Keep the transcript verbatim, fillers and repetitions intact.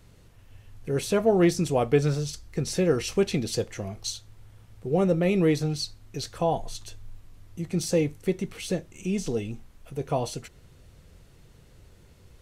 There are several reasons why businesses consider switching to S I P trunks, but one of the main reasons is cost. You can save fifty percent easily of the cost of